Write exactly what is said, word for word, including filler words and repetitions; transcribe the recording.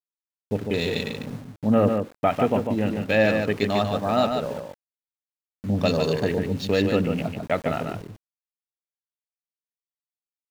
Porque uno, yo confío en el perro, sé que no va a hacer nada, pero nunca lo dejaría un sueldo ni atacar a nadie.